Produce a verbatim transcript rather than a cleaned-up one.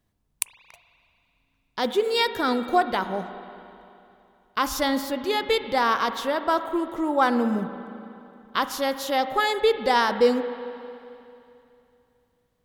Adwiniye kanko da hɔ. Ahyɛnsodeɛ bi da akyerɛba kurukuruwa no mu. Akyerɛkyerɛ kwan bi da ben